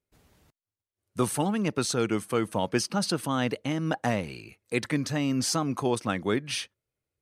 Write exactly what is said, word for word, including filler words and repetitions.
The following episode of Fofop is classified M A. It contains some coarse language,